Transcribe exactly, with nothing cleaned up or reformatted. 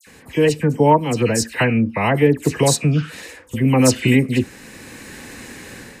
gerechnet worden. Also da ist kein Bargeld geflossen, wie man das gelegentlich